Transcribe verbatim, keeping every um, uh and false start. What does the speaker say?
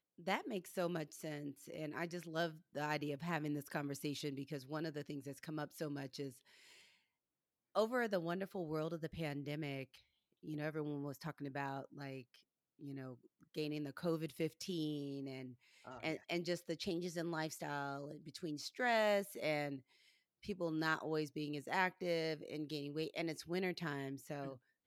That makes so much sense, and I just love the idea of having this conversation because one of the things that's come up so much is over the wonderful world of the pandemic, you know, everyone was talking about like, you know, gaining the COVID fifteen and Oh, and yeah. and just the changes in lifestyle and between stress and people not always being as active and gaining weight. And it's wintertime. Mm. So